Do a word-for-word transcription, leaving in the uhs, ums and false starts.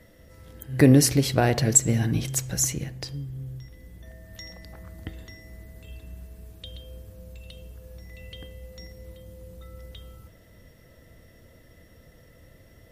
genüsslich weiter, als wäre nichts passiert.